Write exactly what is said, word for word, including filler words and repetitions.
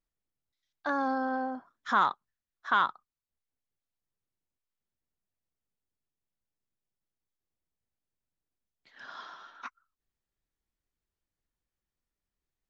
呃，好，好，